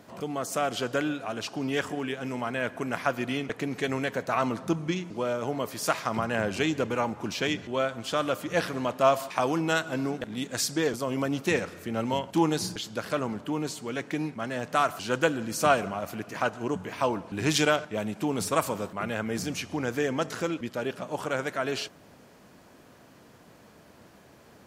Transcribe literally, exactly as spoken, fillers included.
ثم صار جدل على شكون ياخو، لأنه معناها كنا حذرين، لكن كان هناك تعامل طبي وهما في صحة معناها جيدة برغم كل شيء. وإن شاء الله في آخر المطاف حاولنا أنه لأسباب هيومانيتير فينالمون تونس باش تدخلهم لتونس، ولكن معناها تعرف الجدل اللي صاير مع في الاتحاد الأوروبي حول الهجرة، يعني تونس رفضت معناها ما يلزمش يكون هذا مدخل بطريقة أخرى. هذاك علاش